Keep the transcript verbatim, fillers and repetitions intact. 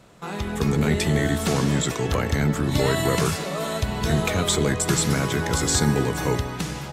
from the nineteen eighty-four musical by Andrew Lloyd Webber, encapsulates this magic as a symbol of hope.